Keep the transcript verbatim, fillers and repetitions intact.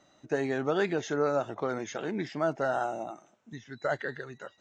את העגל. ברגע שלא הלך הכל הישרים, נשמעת, נשמתה הקרקע מתחת.